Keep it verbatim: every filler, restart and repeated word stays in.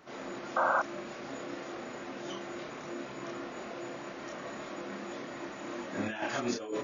And that comes out